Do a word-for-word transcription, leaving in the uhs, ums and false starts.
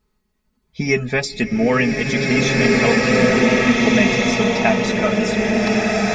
He invested more in education and healthcare, and implemented some tax cuts.